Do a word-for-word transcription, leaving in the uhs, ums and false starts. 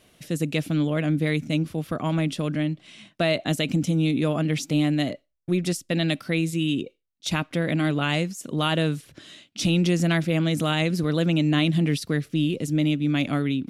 is a gift from the Lord. I'm very thankful for all my children. But as I continue, you'll understand that we've just been in a crazy chapter in our lives, a lot of changes in our families' lives. We're living in nine hundred square feet, as many of you might already